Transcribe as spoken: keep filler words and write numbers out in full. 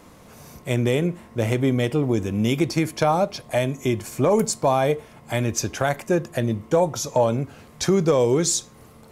and then the heavy metal with a negative charge, and it floats by and it's attracted and it docks on to those